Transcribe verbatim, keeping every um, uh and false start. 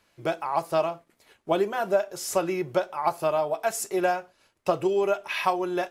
عثرة؟ ولماذا الصليب عثرة؟ وأسئلة تدور حول